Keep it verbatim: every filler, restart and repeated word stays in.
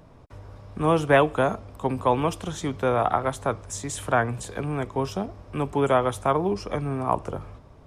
No es veu que, com que el nostre ciutadà ha gastat sis francs en una cosa, no podrà gastar-los en una altra.